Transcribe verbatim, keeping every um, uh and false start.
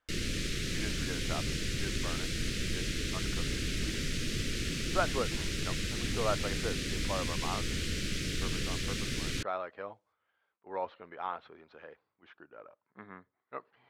You didn't forget to chop it. You didn't burn it. You didn't undercook it. We did. So that's what, you know, and we still, that's like I said, being part of our modesty. Purpose on purpose. We're going to try like hell. But we're also going to be honest with you and say, hey, we screwed that up. Mm-hmm. Yep.